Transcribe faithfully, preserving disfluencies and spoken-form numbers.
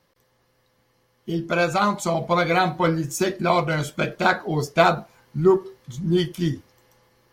Il présente son programme politique lors d'un spectacle au stade Loukhniki.